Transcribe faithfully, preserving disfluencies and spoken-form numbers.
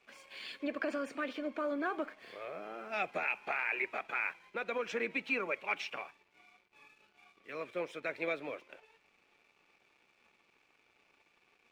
Мне показалось, Мальхин упала на бок. А, попали, папа. Надо больше репетировать, вот что. Дело в том, что так невозможно.